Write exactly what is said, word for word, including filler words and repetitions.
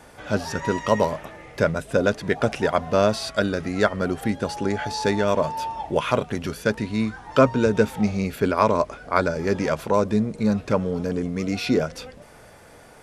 هزة القضاء تمثلت بقتل عباس الذي يعمل في تصليح السيارات وحرق جثته قبل دفنه في العراء على يد أفراد ينتمون للميليشيات.